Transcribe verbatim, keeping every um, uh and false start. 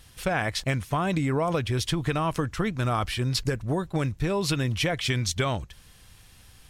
facts, and find a urologist who can offer treatment options that work when pills and injections don't.